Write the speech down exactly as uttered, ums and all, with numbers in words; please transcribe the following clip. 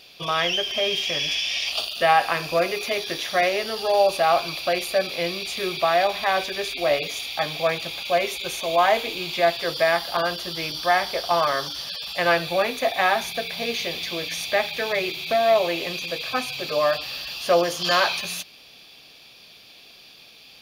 Remind the patient that I'm going to take the tray and the rolls out and place them into biohazardous waste. I'm going to place the saliva ejector back onto the bracket arm, and I'm going to ask the patient to expectorate thoroughly into the cuspidor so as not to